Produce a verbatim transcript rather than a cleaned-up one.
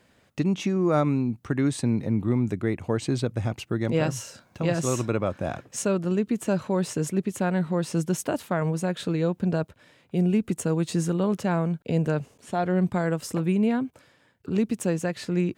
Didn't you um, produce and, and groom the great horses of the Habsburg Empire? Yes. Tell yes. us a little bit about that. So the Lipica horses, Lipizzaner horses, the stud farm was actually opened up in Lipica, which is a little town in the southern part of Slovenia. Lipica is actually